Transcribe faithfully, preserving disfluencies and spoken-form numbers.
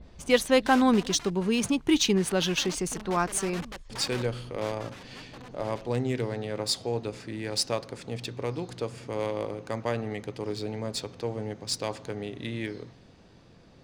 Министерства экономики, чтобы выяснить причины сложившейся ситуации. В целях планирования расходов и остатков нефтепродуктов компаниями, которые занимаются оптовыми поставками, и